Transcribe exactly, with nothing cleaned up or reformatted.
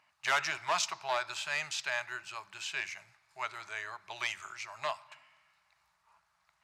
Judges must apply the same standards of decision, whether they are believers or not.